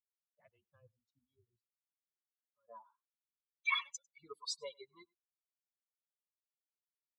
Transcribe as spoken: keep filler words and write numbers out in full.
That eight times in two years. But, uh, yeah, it's a beautiful snake, isn't it?